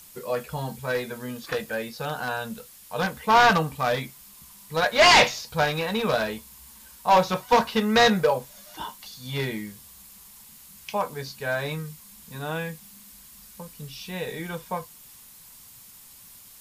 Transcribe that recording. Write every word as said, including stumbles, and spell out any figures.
I can't play the RuneScape beta, and I don't plan on play, play yes, playing it anyway. Oh, it's a fucking member. Oh, fuck you. Fuck this game, you know. Fucking shit. Who the fuck?